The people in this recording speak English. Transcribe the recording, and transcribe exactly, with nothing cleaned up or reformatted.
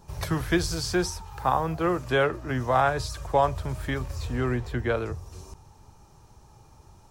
Two physicists ponder their revised quantum field theory together.